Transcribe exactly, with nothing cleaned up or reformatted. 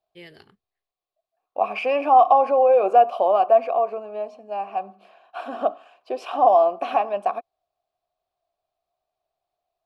业的。哇，实际上澳洲我也有在投了，但是澳洲那边现在还就像往大海里面砸